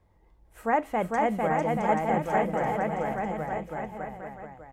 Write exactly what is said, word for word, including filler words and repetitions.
Fred fed Fred fed Fred fed Fred fed Fred fed Fred fed Fred fed Fred fed